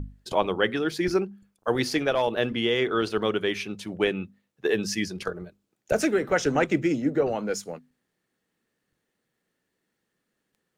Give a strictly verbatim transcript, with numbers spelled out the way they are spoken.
on the regular season. Are we seeing that all in N B A, or is there motivation to win the in-season tournament? That's a great question. Mikey B, you go on this one.